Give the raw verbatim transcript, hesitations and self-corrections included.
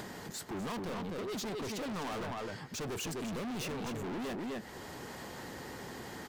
wspólnotę, niekoniecznie kościelną, ale przede wszystkim do niej się odwołuje,